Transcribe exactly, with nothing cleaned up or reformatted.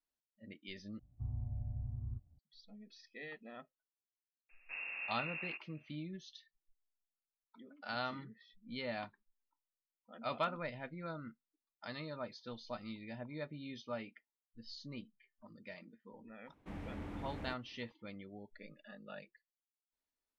and it isn't. I'm starting to get scared now. I'm a bit confused. You're confused? Um, yeah. I'm oh, by the way, have you um? I know you're like still slightly new. Have you ever used like the sneak on the game before? No. Hold down shift when you're walking and like